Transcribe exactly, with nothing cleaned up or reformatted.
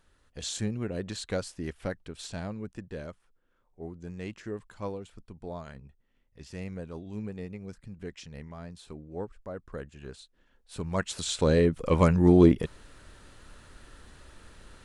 As soon would I discuss the effect of sound with the deaf, or the nature of colors with the blind, as aim at illuminating with conviction a mind so warped by prejudice, so much the slave of unruly